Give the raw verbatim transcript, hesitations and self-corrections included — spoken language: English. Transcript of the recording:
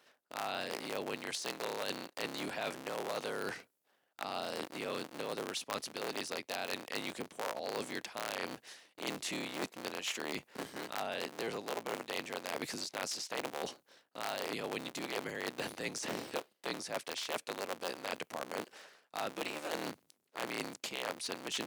uh, you know, when you're single and, and you have no other, uh, you know, no other responsibilities like that, and, and you can pour all of your time into youth ministry. Mm-hmm. Uh, there's a little bit of danger in that because it's not sustainable. Uh, you know, when you do get married, then things things have to shift a little bit in that department. Uh, but even, I mean, camps and mission